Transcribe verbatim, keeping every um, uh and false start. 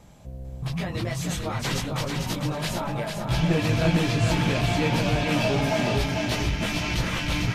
Keine Messerstraße mit einer kollektiven Aussage. Ich nenne eine Messerstraße,